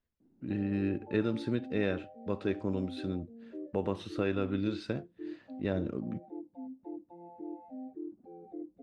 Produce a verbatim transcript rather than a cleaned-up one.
Ee, Adam Smith eğer Batı ekonomisinin babası sayılabilirse, yani